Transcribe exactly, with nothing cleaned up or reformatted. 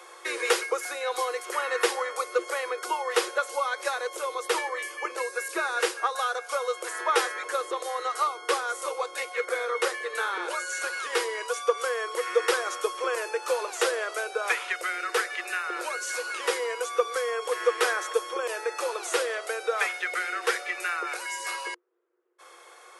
But see, I'm unexplanatory with the fame and glory. That's why I gotta tell my story with no disguise. A lot of fellas despise because I'm on the uprise, so I think you better recognize. Once again, it's the man with the master plan. They call him Sam, and I think you better recognize. Once again, it's the man with the master plan. They call him Sam, and I think you better recognize.